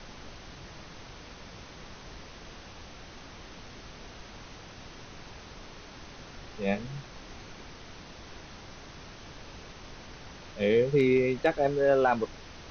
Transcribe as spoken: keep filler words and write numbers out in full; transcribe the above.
Dạ. Ừ, thì chắc em làm một